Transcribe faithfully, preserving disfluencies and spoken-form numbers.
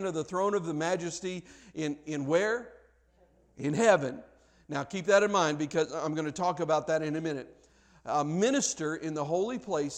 of the throne of the majesty in, in where? In heaven. Now keep that in mind because I'm going to talk about that in a minute. A minister in the holy place